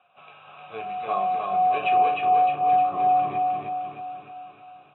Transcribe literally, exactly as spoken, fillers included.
They become habitual to groove.